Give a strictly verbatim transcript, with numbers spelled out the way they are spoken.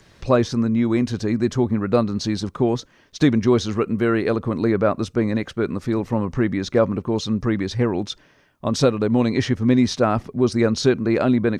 place in the new entity. They're talking redundancies, of course. Stephen Joyce has written very eloquently about this, being an expert in the field from a previous government, of course, and previous heralds. On Saturday morning, issue for many staff was the uncertainty only been